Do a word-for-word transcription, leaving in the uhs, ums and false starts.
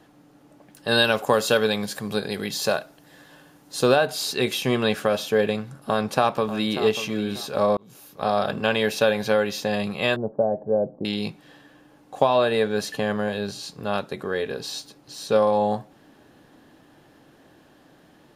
and then of course everything is completely reset. So that's extremely frustrating, on top of on the top issues of, the... of uh, none of your settings already staying, and the fact that the quality of this camera is not the greatest. So